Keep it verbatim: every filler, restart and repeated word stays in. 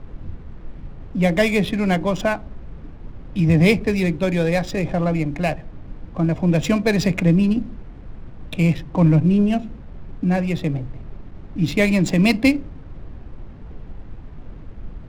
Y acá hay que decir una cosa, y desde este directorio de A C E dejarla bien clara. Con la Fundación Pérez Escremini, que es con los niños, nadie se mete. Y si alguien se mete,